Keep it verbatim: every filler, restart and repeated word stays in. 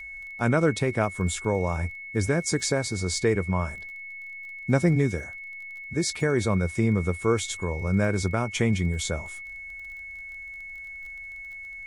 Another takeout from Scroll-I is that success is a state of mind. Nothing new there. This carries on the theme of the first scroll, and that is about changing yourself.